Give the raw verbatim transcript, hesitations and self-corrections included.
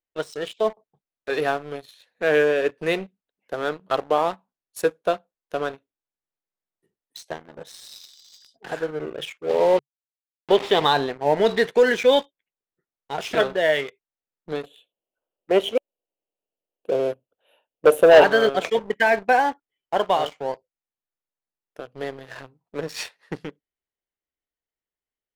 بس قشطة. يا عم ماشي، آه، اتنين، تمام، أربعة، ستة، تمانية. استنى بس، عدد الأشواط. بص يا معلم، هو مدة كل شوط عشر اه دقايق ماشي. ماشي. تمام. بس لا عدد ما الأشواط بتاعك بقى أربع اه أشواط. طب مية مية يا عم، ماشي.